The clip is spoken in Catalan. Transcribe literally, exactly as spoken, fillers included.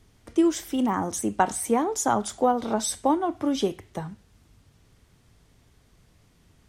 Objectius finals i parcials als quals respon el projecte.